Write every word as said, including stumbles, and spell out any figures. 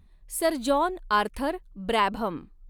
sir John Arthur Brabham